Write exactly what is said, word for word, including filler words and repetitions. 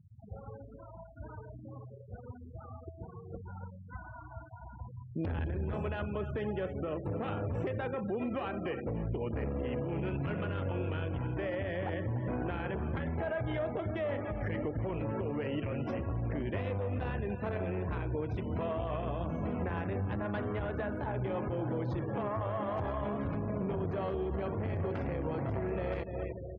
나는 너무나 못생겼어. 아, 게다가 몸도 안 돼. 또 내 피부는 얼마나 엉망인데. 나는 발가락이 여섯 개. 그리고 코는 또 왜 이런지. 그래도 나는 사랑을 하고 싶어. 나는 하나만 여자 사귀어보고 싶어. 노저으며 배도 채워줄래.